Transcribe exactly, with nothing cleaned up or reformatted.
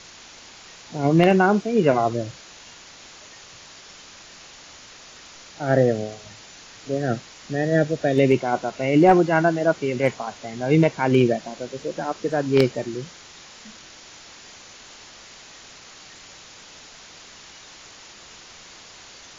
अ, मेरा नाम सही जवाब है। अरे वाह! देखा, मैंने आपको पहले भी कहा था, पहेलियाँ बुझाना मेरा फ़ेवरेट पास टाइम है। अभी मैं खाली ही बैठा था, तो सोचा आपके साथ ये कर लूँ।